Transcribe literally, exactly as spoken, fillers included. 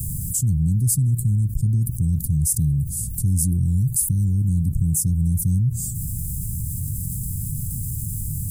Mendocino County Public Broadcasting, K Z Y X, Philo ninety point seven F M.